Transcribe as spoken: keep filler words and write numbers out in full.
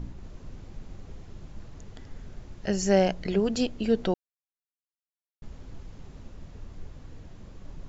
the люди ютуб